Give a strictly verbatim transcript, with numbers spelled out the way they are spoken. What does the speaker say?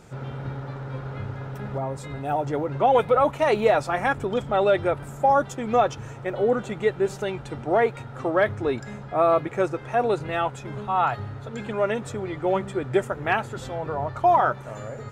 Wow, that's an analogy I wouldn't have gone with, but okay, yes, I have to lift my leg up far too much in order to get this thing to brake correctly uh, because the pedal is now too high. Something you can run into when you're going to a different master cylinder on a car. All right.